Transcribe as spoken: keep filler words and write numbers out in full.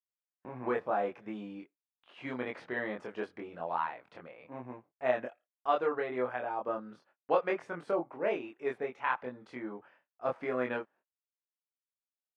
mm-hmm. with like the human experience of just being alive to me. Mm-hmm. And other Radiohead albums, what makes them so great is they tap into a feeling of